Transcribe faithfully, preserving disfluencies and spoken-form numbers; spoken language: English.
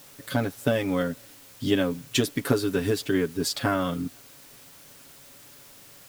kind of thing where, you know, just because of the history of this town,